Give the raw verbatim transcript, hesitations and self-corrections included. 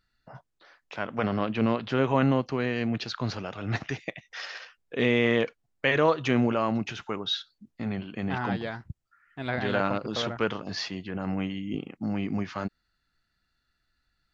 Claro, bueno, no, yo no, yo de joven no tuve muchas consolas realmente. Eh, pero yo emulaba muchos juegos en el, en el Ah, compu. ya. En la, Yo en la era computadora. súper, sí, yo era muy, muy, muy fan